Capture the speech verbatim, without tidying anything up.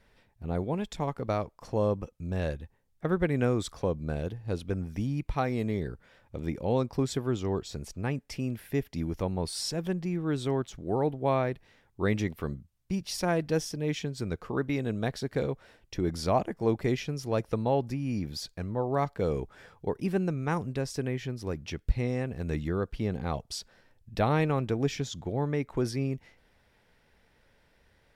and I want to talk about Club Med. Everybody knows Club Med has been the pioneer of the all-inclusive resort since nineteen fifty, with almost seventy resorts worldwide, ranging from beachside destinations in the Caribbean and Mexico to exotic locations like the Maldives and Morocco, or even the mountain destinations like Japan and the European Alps. Dine on delicious gourmet cuisine